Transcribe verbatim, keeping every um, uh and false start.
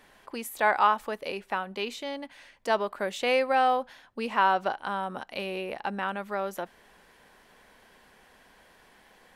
We start off with a foundation double crochet row. We have um, a amount of rows of